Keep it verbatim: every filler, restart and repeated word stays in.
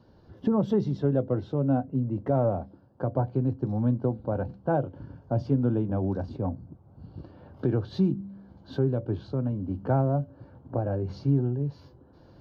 Yo no sé si soy la persona indicada, capaz que en este momento, para estar haciendo la inauguración, pero sí soy la persona indicada para decirles